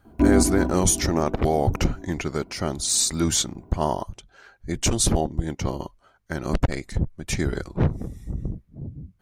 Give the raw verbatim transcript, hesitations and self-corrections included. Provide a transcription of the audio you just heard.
As the astronaut walked into the translucent part, it transformed into an opaque material.